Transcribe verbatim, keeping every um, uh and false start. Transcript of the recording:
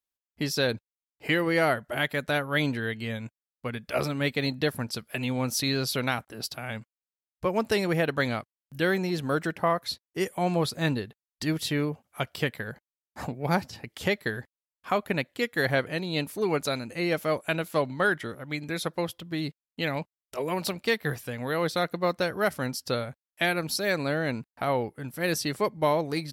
He said, "Here we are, back at that Ranger again, but it doesn't make any difference if anyone sees us or not this time." But one thing that we had to bring up, during these merger talks, it almost ended due to a kicker. What? A kicker? How can a kicker have any influence on an A F L N F L merger? I mean, they're supposed to be, you know, the lonesome kicker thing. We always talk about that reference to Adam Sandler and how in fantasy football, leagues